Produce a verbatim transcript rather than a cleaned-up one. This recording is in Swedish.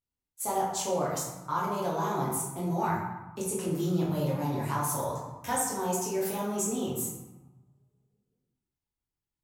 Set up chores, automate allowance, and more. It's a convenient way to run your household, customized to your family's needs.